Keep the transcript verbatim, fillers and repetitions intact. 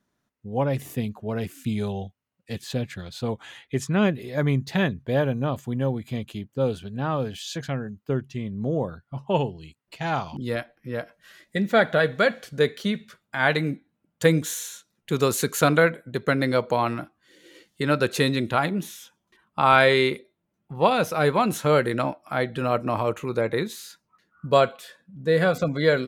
what I think, what I feel, et cetera. So it's not, I mean, ten, bad enough. We know we can't keep those, but now there's six hundred thirteen more. Holy cow. Yeah, yeah. In fact, I bet they keep adding things to those six hundred depending upon, you know, the changing times. I was, I once heard, you know, I do not know how true that is, but they have some weird